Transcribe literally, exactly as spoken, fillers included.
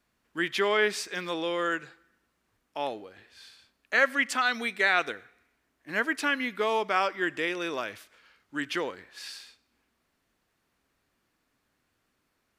Rejoice in the Lord always. Every time we gather, and every time you go about your daily life, rejoice.